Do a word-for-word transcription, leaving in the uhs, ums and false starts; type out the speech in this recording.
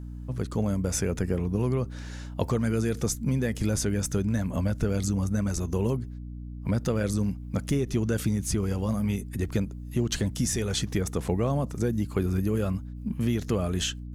vagy komolyan beszéltek erről a dologról, akkor meg azért azt mindenki leszögezte, hogy nem, a metaverzum az nem ez a dolog. A metaverzumnak két jó definíciója van, ami egyébként jócskán kiszélesíti ezt a fogalmat. Az egyik, hogy az egy olyan virtuális